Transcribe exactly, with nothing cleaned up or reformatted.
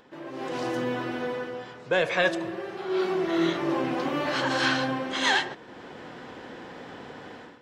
باقي في حياتكم.